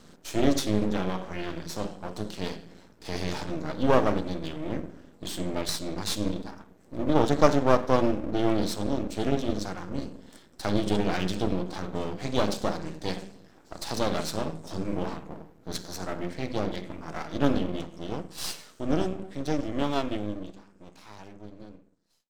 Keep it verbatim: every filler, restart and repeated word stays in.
죄지은자와 관련해서 어떻게 대해야 하는가, 이와 관련된 내용을 예수님 말씀하십니다. 우리가 어제까지 보았던 내용에서는 죄를 지은 사람이 자기 죄를 알지도 못하고 회개하지도 않을 때 찾아가서 권고하고, 그래서 그 사람이 회개하게끔 하라, 이런 내용이었고요. 오늘은 굉장히 유명한 내용입니다. 다 알고 있는